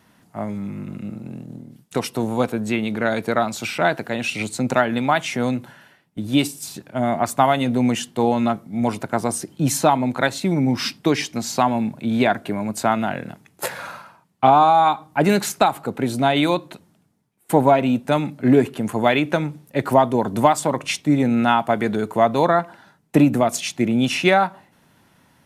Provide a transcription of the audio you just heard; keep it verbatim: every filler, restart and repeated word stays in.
То, что в этот день играет Иран-США, это, конечно же, центральный матч, и он есть основания думать, что он может оказаться и самым красивым, и уж точно самым ярким эмоционально. А один икс ставка признает фаворитом, легким фаворитом Эквадор. два сорок четыре на победу Эквадора, три двадцать четыре ничья.